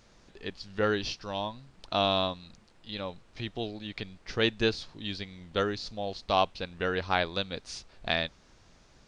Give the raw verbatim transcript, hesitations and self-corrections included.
it's very strong. Um, you know, people, you can trade this using very small stops and very high limits, and